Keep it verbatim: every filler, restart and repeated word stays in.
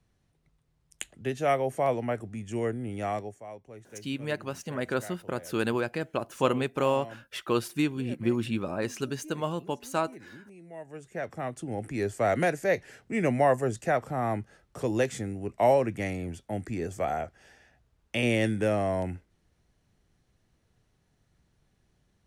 tím, jak vlastně Microsoft pracuje, nebo jaké platformy pro školství využívá. Jestli byste mohl popsat... Marvel versus. Capcom two on P S five. Matter of fact, we need a Marvel versus. Capcom collection with all the games on P S five. And um